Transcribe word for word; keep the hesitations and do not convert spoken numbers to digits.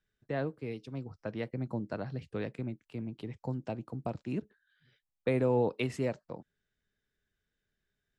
de algo que de hecho me gustaría que me contaras la historia que me, que me quieres contar y compartir, pero es cierto,